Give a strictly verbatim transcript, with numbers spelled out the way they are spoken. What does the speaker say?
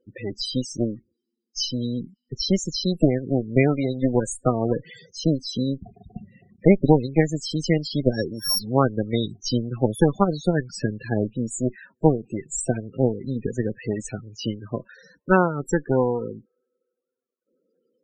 赔七十七七十七点五 million U S dollar， 七十七，哎不对，应该是七千七百五十万的美金吼，所以换算成台币是二点三二亿的这个赔偿金吼。那这个